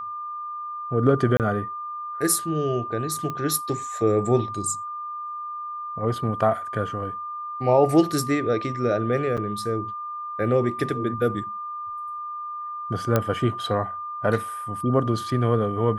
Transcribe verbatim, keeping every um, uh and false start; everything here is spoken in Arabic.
هو دلوقتي باين عليه. اسمه كان اسمه كريستوف فولتز. هو اسمه متعقد كده شوية. ما هو فولتز دي يبقى اكيد لا الماني ولا نمساوي، لان هو بيتكتب بالدبليو. بس لا، فشيخ بصراحة. عارف، وفي برضه الصين، هو هو